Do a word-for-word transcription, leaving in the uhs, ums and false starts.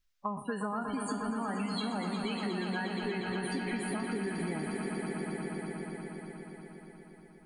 en faisant implicitement allusion à l'idée que le mal peut être aussi puissant que le bien.